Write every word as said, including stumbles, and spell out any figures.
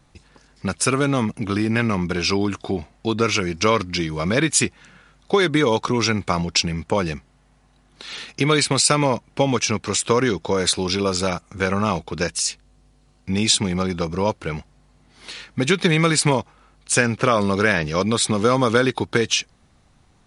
na crvenom glinenom brežuljku u državi Georgiji u Americi, koji je bio okružen pamučnim poljem. Imali smo samo pomoćnu prostoriju koja je služila za veronauku deci. Nismo imali dobru opremu. Međutim, imali smo centralno grejanje, odnosno veoma veliku peć